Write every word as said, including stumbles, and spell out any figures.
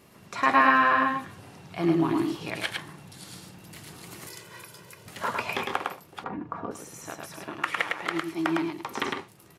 Ta-da! And one here. Okay, I'm gonna close this up so I don't drop anything in it.